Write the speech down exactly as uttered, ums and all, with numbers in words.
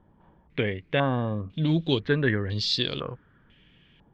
对，但如果真的有人写了，